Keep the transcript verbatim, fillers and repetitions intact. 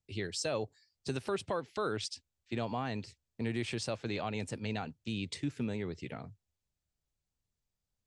here. So to the first part first, if you don't mind, introduce yourself for the audience that may not be too familiar with you, darling.